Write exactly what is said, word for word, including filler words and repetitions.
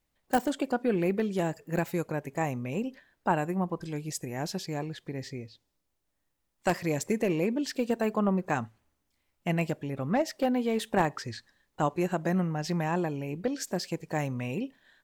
καθώς και κάποιο label για γραφειοκρατικά email, παράδειγμα από τη λογιστριά σας ή άλλες υπηρεσίες. Θα χρειαστείτε labels και για τα οικονομικά. Ένα για πληρωμές και ένα για εισπράξεις, τα οποία θα μπαίνουν μαζί με άλλα labels στα σχετικά email,